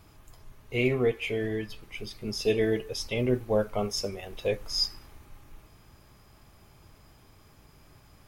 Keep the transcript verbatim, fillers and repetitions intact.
A. Richards, which was considered a standard work on semantics.